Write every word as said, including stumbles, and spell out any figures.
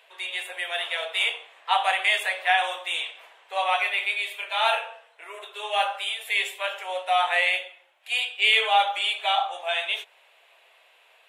ये सभी हमारी क्या होती है, अपरिमेय संख्याएं होती हैं। तो अब आगे देखेंगे इस प्रकार रूट दो व तीन से स्पष्ट होता है कि ए व बी का उभयनिष्ठ